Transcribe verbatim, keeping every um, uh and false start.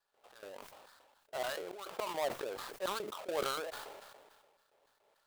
Uh, it works something like this. Every quarter,